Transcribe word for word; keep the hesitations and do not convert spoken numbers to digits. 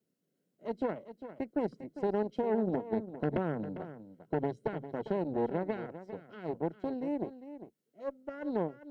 E cioè, e cioè che questi, se non c'è uno che comanda come sta facendo il ragazzo ai porcellini, e vanno